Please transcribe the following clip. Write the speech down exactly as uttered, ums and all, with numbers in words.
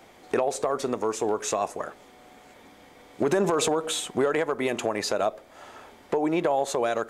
It all starts in the VersaWorks software. Within VersaWorks, we already have our B N twenty set up, but we need to also add our